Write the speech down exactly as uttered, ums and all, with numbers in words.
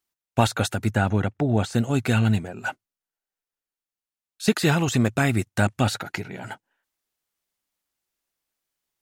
Paskasta pitää voida puhua sen oikealla nimellä. Siksi halusimme päivittää paskakirjan.